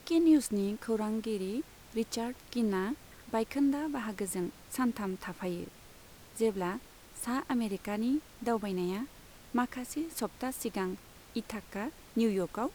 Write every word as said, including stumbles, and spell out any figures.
के निउजनि खौरांगिरि रिचार्ड किनआ बायखोन्दा बाहागोजों सानथाम थाफायो, जेब्ला सा आमेरिकानि दावबायनाया माखासे सप्ता सिगां इथाका, निउयर्कआव